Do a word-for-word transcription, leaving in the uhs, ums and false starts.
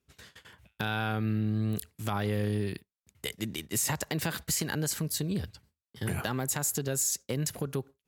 Ähm, weil es hat einfach ein bisschen anders funktioniert. Ja? Ja. Damals hast du das Endprodukt